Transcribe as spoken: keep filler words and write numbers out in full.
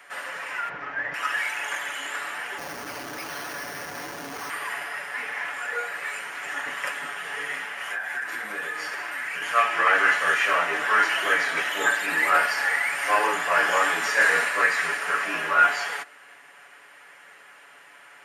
Top riders are Sean in first place with fourteen laps, followed by Juan in second place with thirteen laps.